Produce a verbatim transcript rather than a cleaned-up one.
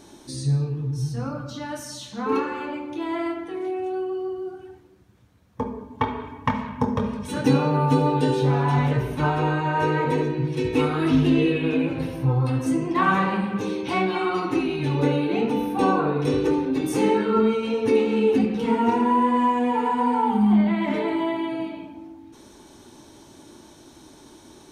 soon. So just try to get through. So don't try to fight it. You're here for tonight, and I'll be waiting for you until we meet again.